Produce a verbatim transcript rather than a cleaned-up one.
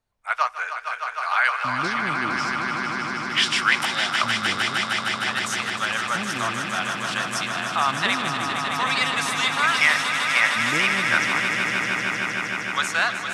I thought that, I thought that I was extremely I didn't see it, but everybody's talking about it. I wish I hadn't seen that. Um, anyway, before we get into sleepers, you can't, you can't. What's that?